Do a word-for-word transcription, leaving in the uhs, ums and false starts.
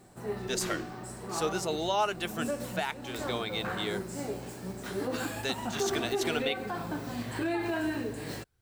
this hurt. So there's a lot of different factors going in here that just gonna it's gonna make